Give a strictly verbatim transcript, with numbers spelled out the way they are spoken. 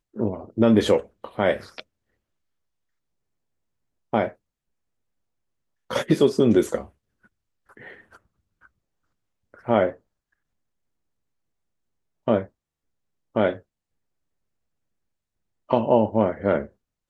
うわ、なんでしょう。はい。はい。改装するんですか？はい。はい。はい。あ、あ、はい、はい。